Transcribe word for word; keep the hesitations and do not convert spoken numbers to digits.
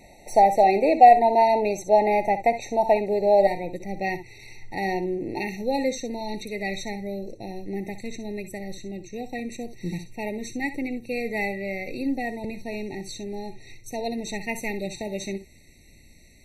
ساعت آینده برنامه میزبان تک تک شما خواهیم بود و در رابطه به احوال شما، آنچه که در شهر و منطقه شما میگذره از شما جویا خواهیم شد. فراموش نکنیم که در این برنامه خواهیم از شما سوال مشخصی هم داشته باشیم.